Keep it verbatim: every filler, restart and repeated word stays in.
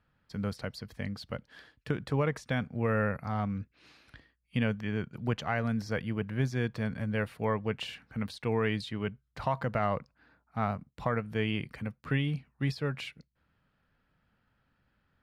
and those types of things. But to to what extent were, um, you know, the which islands that you would visit, and, and therefore which kind of stories you would talk about, uh, part of the kind of pre-research?